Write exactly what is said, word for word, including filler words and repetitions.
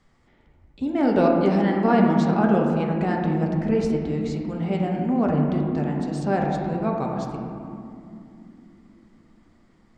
Imeldo ja hänen vaimonsa Adolfina kääntyivät kristityiksi, kun heidän nuorin tyttärensä sairastui vakavasti.